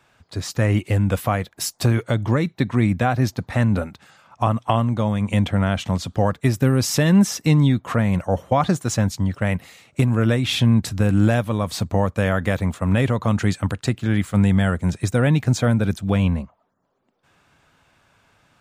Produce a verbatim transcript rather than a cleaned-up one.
to stay in the fight. To a great degree, that is dependent on ongoing international support. Is there a sense in Ukraine, or what is the sense in Ukraine, in relation to the level of support they are getting from NATO countries and particularly from the Americans? Is there any concern that it's waning?